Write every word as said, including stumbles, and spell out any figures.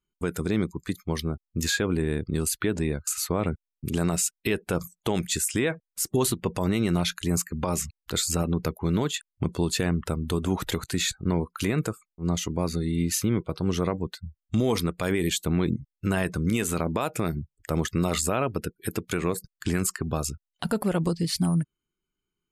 В это время купить можно дешевле велосипеды и аксессуары. Для нас это в том числе способ пополнения нашей клиентской базы. Потому что за одну такую ночь мы получаем там до двух-трёх тысяч новых клиентов в нашу базу и с ними потом уже работаем. Можно поверить, что мы на этом не зарабатываем, потому что наш заработок – это прирост клиентской базы. А как вы работаете с новыми?